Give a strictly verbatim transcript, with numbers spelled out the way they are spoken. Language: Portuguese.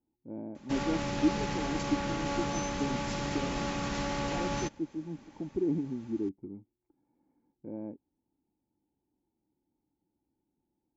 Uh, mas eu acho bem legal que tem uma coisa que as pessoas não se compreendem direito, né? Uh,